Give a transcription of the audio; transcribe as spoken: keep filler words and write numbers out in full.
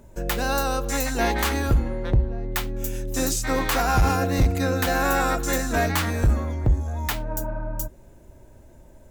Love me like you. There's nobody can love me like you.